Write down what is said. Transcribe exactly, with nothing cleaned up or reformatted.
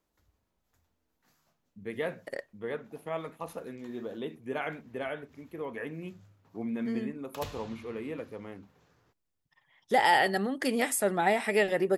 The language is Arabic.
بجد بجد فعلا حصل ان بقى لقيت دراعي دراعي الاتنين كده واجعيني امم ومنملين لفتره ومش قليله كمان. لا، انا ممكن يحصل معايا حاجه غريبه